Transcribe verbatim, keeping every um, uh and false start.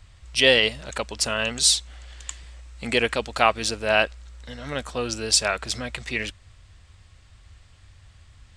J a couple times and get a couple copies of that. And I'm going to close this out because my computer's